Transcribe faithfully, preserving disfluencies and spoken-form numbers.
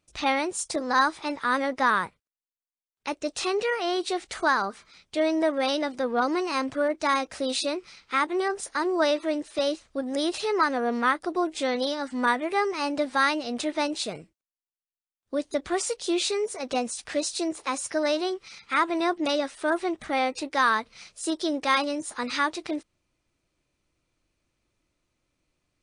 parents to love and honor God. At the tender age of twelve, during the reign of the Roman Emperor Diocletian, Abimelech's unwavering faith would lead him on a remarkable journey of martyrdom and divine intervention. With the persecutions against Christians escalating, Abimelech made a fervent prayer to God, seeking guidance on how to confront